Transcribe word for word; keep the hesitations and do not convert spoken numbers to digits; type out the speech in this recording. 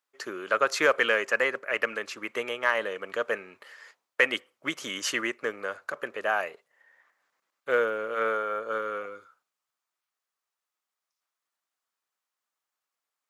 ถือแล้วก็เชื่อไปเลยจะได้ไอ้ดำเนินชีวิตได้ง่ายๆเลยมันก็เป็นเป็นอีกวิถีชีวิตหนึ่งเนอะก็เป็นไปได้เออเออเออ